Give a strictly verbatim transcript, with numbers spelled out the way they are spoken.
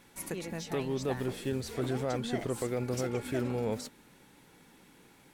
To był dobry film, spodziewałem się propagandowego filmu o